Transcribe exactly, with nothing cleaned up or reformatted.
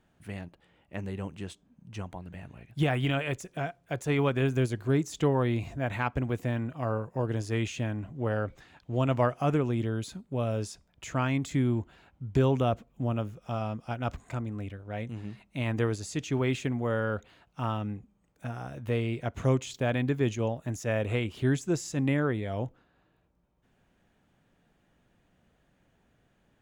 vent, and they don't just jump on the bandwagon. Yeah, you know, it's uh, I tell you what, there's there's a great story that happened within our organization where one of our other leaders was trying to build up one of um, an up-and-coming leader, right? Mm-hmm. And there was a situation where um, uh, they approached that individual and said, "Hey, here's the scenario.